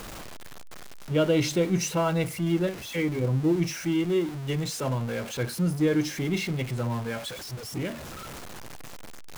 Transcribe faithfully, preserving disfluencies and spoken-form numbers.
Ya da işte üç tane fiile şey diyorum, bu üç fiili geniş zamanda yapacaksınız, diğer üç fiili şimdiki zamanda yapacaksınız diye.